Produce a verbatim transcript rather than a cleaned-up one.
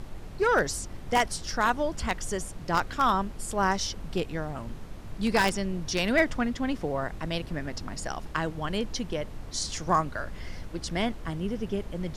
yours. That's travel texas dot com slash get your own. You guys, in January of twenty twenty-four, I made a commitment to myself. I wanted to get stronger, which meant I needed to get in the